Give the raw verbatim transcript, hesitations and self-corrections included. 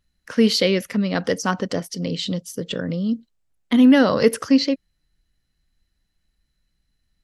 cliche is coming up. That's not the destination, it's the journey. And I know it's cliche